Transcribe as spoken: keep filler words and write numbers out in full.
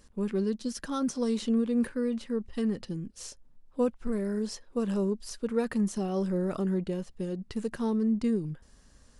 What religious consolation would encourage her penitence? What prayers, what hopes would reconcile her on her deathbed to the common doom?